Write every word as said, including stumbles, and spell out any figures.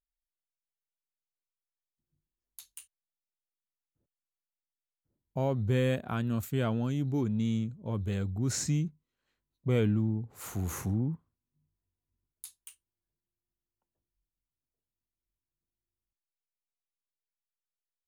Ọbẹ̀ àyànfẹ́ àwọn Ìgbò ni ọbẹ̀ ẹ̀gúsí pẹ̀lú fùfú.